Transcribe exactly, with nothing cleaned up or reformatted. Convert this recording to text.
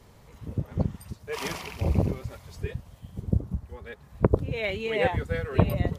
That is football too, isn't it? Just there. You want that? Yeah, yeah. Are you happy with that? Or yeah.